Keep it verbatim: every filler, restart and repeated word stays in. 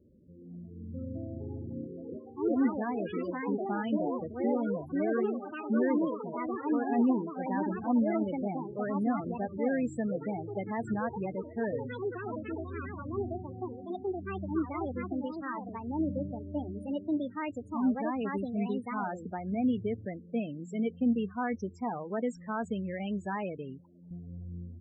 Anxiety is defined as the feeling of worry, nervousness, or unease about an unknown event or a known but worrisome event that has not yet occurred. Anxiety can be caused by many different things, and it can be hard to tell what is causing your anxiety. Anxiety can be caused by many different things, and it can be hard to tell what is causing your anxiety.